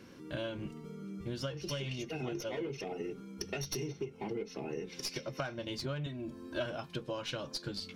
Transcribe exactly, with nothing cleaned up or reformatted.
Um, he was like playing you with terrifying. That's genuinely horrifying. Five minutes, going in uh, after four shots because